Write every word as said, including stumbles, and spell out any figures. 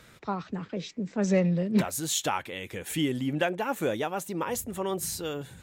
Sprachnachrichten versenden. Das ist stark, Elke. Vielen lieben Dank dafür. Ja, was die meisten von uns äh,